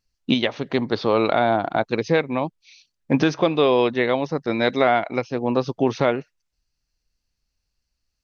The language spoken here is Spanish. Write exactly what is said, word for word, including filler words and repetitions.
y ya fue que empezó a, a crecer, ¿no? Entonces cuando llegamos a tener la, la segunda sucursal,